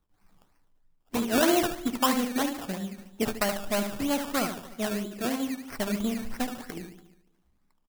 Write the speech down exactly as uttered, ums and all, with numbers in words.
The earliest recorded writing is by Frankia Quinn in the early seventeenth century.